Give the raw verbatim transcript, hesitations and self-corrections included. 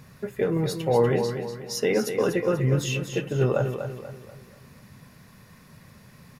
In other film stories, Sayles' political views shifted to the left.